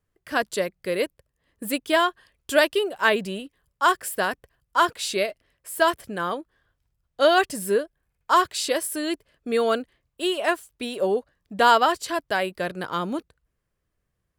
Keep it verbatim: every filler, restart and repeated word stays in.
کھہ چیک کٔرتھ زِ کیٛاہ ٹریکنگ آٮٔۍ ڈی اکھ ستھ اکھ شےٚ ستھ نو ٲٹھ زٕ اکھ شےٚ سۭتۍ میٚون ایی ایف پی او داواہ چھا طے کَرنہٕ آمُت؟